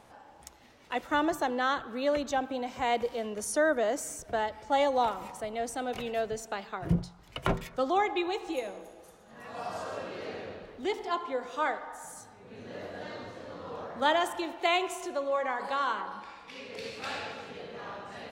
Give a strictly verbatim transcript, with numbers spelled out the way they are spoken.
I promise I'm not really jumping ahead in the service, but play along, because I know some of you know this by heart. The Lord be with you. And also with you. Lift up your hearts. We lift them to the Lord. Let us give thanks to the Lord our God.